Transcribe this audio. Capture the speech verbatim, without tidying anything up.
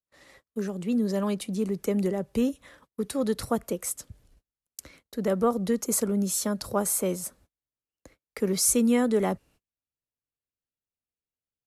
Aujourd'hui, nous allons étudier le thème de la paix autour de trois textes. Tout d'abord, deux Thessaloniciens trois, seize. Que le Seigneur de la